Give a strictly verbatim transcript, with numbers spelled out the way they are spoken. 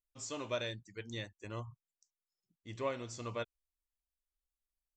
Non sono parenti per niente, no? I tuoi non sono parenti.